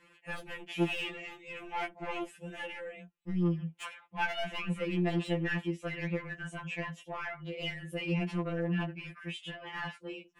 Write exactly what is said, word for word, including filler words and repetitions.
has been treated in, you know, more growth in that area. Mm-hmm. One of the things that you mentioned, Matthew Slater, here with us on Transformed, is that you had to learn how to be a Christian athlete.